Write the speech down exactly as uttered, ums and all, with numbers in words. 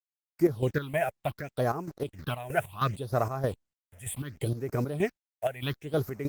کہ ہوٹل میں اب تک کا قیام ایک ڈراؤنا خواب جیسا رہا ہے، جس میں گندے کمرے ہیں اور الیکٹریکل فٹنگ